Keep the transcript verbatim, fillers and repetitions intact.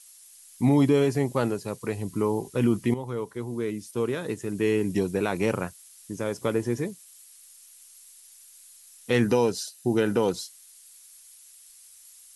Muy de vez en cuando, o sea, por ejemplo, el último juego que jugué de historia es el del Dios de la Guerra. ¿Sí sabes cuál es ese? El dos jugué el dos.